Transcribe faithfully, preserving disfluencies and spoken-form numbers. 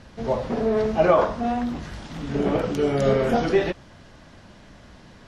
Bon. Alors, le, le, je vais...